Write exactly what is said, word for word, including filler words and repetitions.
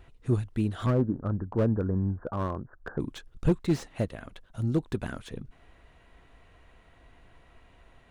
who had been hiding under Gwendolyn's aunt's coat, poked his head out and looked about him.